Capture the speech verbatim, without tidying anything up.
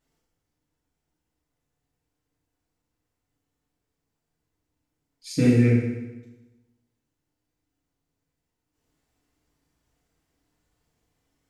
Sim, sim.